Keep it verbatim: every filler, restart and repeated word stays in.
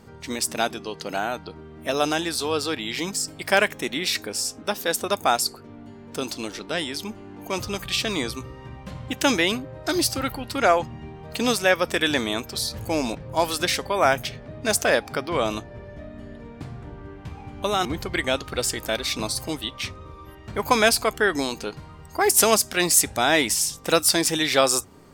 de mestrado e doutorado, ela analisou as origens e características da festa da Páscoa, tanto no judaísmo quanto no cristianismo, e também a mistura cultural, que nos leva a ter elementos como ovos de chocolate nesta época do ano. Olá, muito obrigado por aceitar este nosso convite. Eu começo com a pergunta: quais são as principais tradições religiosas